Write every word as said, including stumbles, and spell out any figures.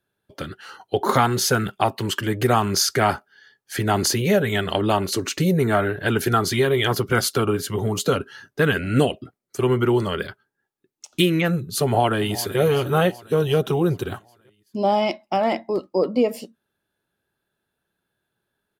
Och chansen att de skulle granska finansieringen av landsortstidningar eller finansiering, alltså pressstöd och distributionsstöd, den är noll. För de är beroende av det. Ingen som har det i sig. Jag, jag, nej, jag, jag tror inte det. Nej, nej och, och det